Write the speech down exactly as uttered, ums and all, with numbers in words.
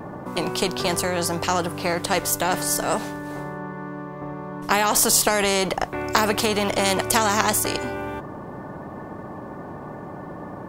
in kid cancers and palliative care type stuff. So I also started advocating in Tallahassee.